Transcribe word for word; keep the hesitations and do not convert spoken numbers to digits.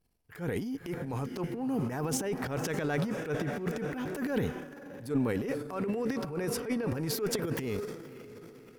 भर्खरै एक महत्त्वपूर्ण व्यावसायिक खर्चका लागि प्रतिपूर्ति प्राप्त गरेँ जुन मैले अनुमोदित हुने छैन भनी सोचेको थिएँ।